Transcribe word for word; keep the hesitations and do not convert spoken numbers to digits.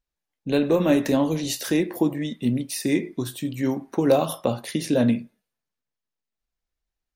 L'album a été enregistré, produit et mixé aux studios Polar par Chris Laney.